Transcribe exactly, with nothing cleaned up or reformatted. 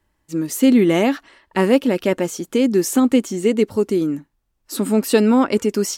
cellulaire avec la capacité de synthétiser des protéines. Son fonctionnement était aussi